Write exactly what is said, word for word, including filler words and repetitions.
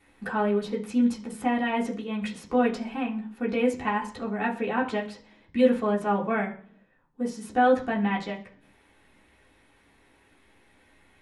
Collie, which had seemed to the sad eyes of the anxious boy to hang, for days past, over every object, beautiful as all were, was dispelled by magic.